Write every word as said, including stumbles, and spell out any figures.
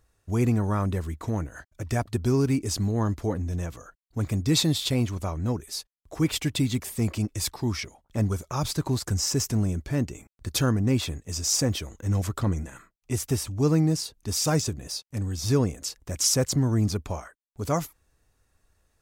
Waiting around every corner, adaptability is more important than ever. When conditions change without notice, quick strategic thinking is crucial. And with obstacles consistently impending, determination is essential in overcoming them. It's this willingness, decisiveness, and resilience that sets Marines apart. With our